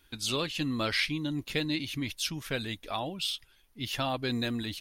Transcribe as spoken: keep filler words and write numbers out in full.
Mit solchen Maschinen kenne ich mich zufällig aus, ich habe nämlich